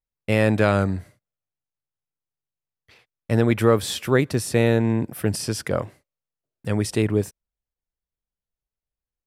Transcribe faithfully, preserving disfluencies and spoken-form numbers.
And um, and then we drove straight to San Francisco, and we stayed with